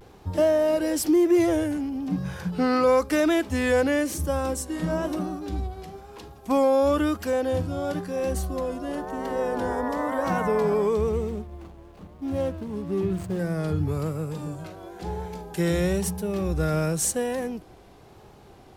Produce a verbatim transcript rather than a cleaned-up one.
Eres mi bien, lo que me tiene extasiado, porque negar que soy de ti enamorado, de tu dulce alma, que es toda sentida.